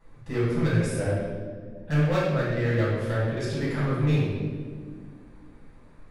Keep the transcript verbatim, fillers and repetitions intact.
Theoclymenus said, "And what, my dear young friend, is to become of me?"